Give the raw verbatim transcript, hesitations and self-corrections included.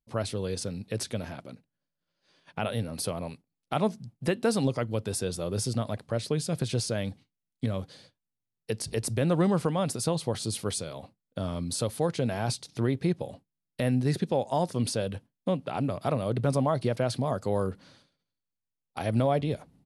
press release, and it's going to happen. I don't, you know, so I don't, I don't, that doesn't look like what this is though. This is not like press release stuff. It's just saying, you know, it's, it's been the rumor for months that Salesforce is for sale. Um, so Fortune asked three people, and these people, all of them said, well, I don't know. I don't know. It depends on Mark. You have to ask Mark, or I have no idea.